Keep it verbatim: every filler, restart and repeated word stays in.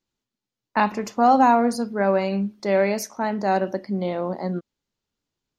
After twelve hours of rowing, Darius climbed out of the canoe and landed.